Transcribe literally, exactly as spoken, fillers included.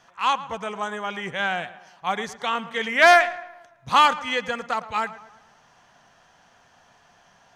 आप बदलवाने वाली है। और इस काम के लिए भारतीय जनता पार्टी